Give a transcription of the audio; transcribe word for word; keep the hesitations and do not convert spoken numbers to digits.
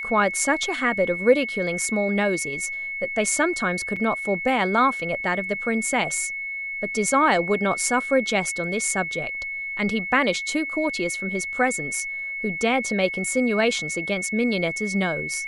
acquired such a habit of ridiculing small noses that they sometimes could not forbear laughing at that of the princess. But Desire would not suffer a jest on this subject, and he banished two courtiers from his presence, who dared to make insinuations against Mignonetta's nose.